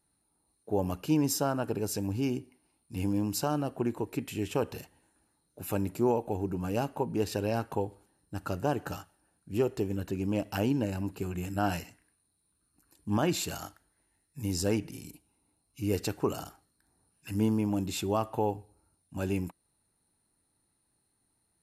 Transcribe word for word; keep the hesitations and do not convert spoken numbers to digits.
Kuwa makini sana katika sehemu hii ni muhimu sana kuliko kitu chochote. Kufanikiwa kwa huduma yako, biashara yako na kadhalika, vyote vinategemea aina ya mke uliye naye. Maisha ni zaidi ya chakula. Ni mimi mwandishi wako, Mwalimu